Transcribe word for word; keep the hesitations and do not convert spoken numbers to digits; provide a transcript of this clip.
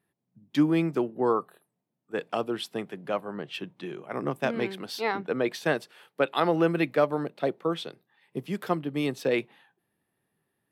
doing the work that others think the government should do. I don't know if that mm, makes mis- yeah. that makes sense, but I'm a limited government type person. If you come to me and say,